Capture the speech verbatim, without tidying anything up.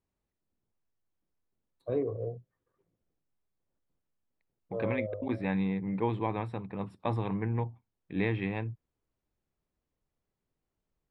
ايوه ايوه. وكمان ف- اتجوز، يعني متجوز واحدة مثلا كانت أصغر منه، اللي هي جيهان.